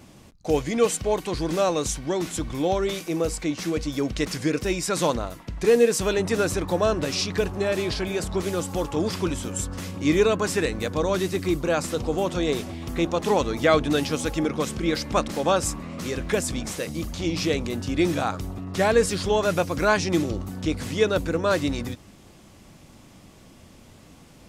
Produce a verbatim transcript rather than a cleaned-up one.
Kovinio sporto žurnalas Road to Glory ima skaičiuoti jau ketvirtąjį sezoną. Treneris Valentinas ir komanda šįkart neria į šalies kovinio sporto užkulisius ir yra pasirengę parodyti, kaip bręsta kovotojai, kaip atrodo jaudinančios akimirkos prieš pat kovas ir kas vyksta iki žengiant į ringą. Kelias į šlovę be pagražinimų. Kiekvieną pirmadienį